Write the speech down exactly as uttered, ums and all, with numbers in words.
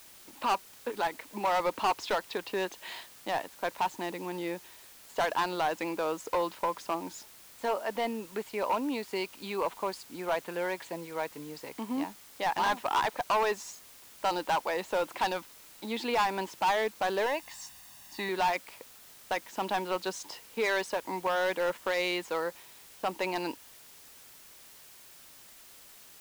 pop, like more of a pop structure to it. Yeah, it's quite fascinating when you start analyzing those old folk songs. So uh, then with your own music, you of course you write the lyrics and you write the music. Mm-hmm. Yeah, yeah, and oh. I've I've always done it that way. So it's kind of usually I'm inspired by lyrics to like like sometimes I'll just hear a certain word or a phrase or something and